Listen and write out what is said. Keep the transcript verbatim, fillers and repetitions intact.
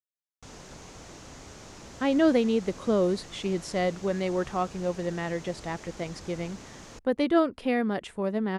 "I know they need the clothes," she had said when they were talking over the matter just after Thanksgiving, "but they don't care much for them